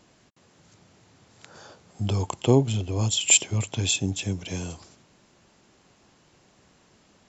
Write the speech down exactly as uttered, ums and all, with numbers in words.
док ток за двадцать четвертое сентября